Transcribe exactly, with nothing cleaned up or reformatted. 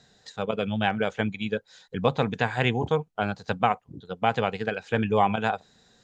فبدا ان هم يعملوا افلام جديده. البطل بتاع هاري بوتر انا تتبعته تتبعت بعد كده الافلام اللي هو عملها